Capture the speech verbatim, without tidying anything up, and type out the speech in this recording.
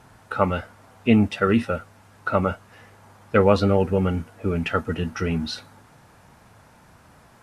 In Tarifa, there was an old woman who interpreted dreams.